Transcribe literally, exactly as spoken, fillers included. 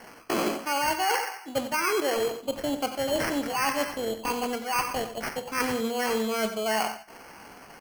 However, the boundary between population geography and demographics is becoming more and more blurred.